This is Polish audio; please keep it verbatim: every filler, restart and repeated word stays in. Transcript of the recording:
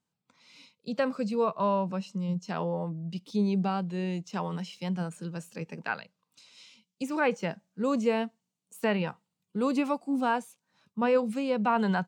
I tam chodziło o właśnie ciało bikini body, ciało na święta, na Sylwestra i tak dalej. I słuchajcie, ludzie, serio, ludzie wokół was mają wyjebane na